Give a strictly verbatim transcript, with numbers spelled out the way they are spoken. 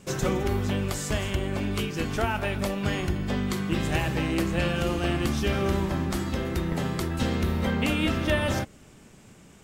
Toes in the sand, he's a tropical man. He's happy as hell and it shows. He's just